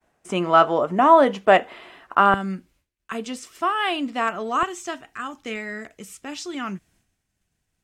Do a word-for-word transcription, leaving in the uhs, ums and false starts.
level of knowledge, but um, I just find that a lot of stuff out there, especially on